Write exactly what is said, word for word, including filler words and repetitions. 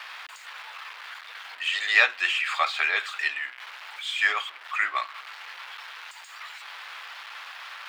Gilliatt déchiffra ces lettres et lut « Sieur Clubin ».